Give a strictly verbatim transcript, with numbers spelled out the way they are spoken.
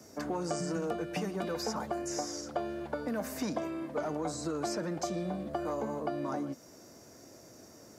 It was uh, a period of silence and of fear. I was uh, seventeen, uh, my